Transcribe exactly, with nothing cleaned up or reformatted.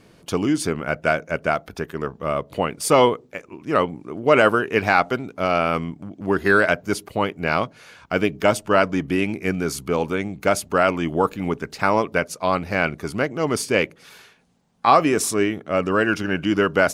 to lose him at that at that particular uh, point. So, you know, whatever, it happened. Um, we're here at this point now. I think Gus Bradley being in this building, Gus Bradley working with the talent that's on hand, because make no mistake, obviously uh, the Raiders are going to do their best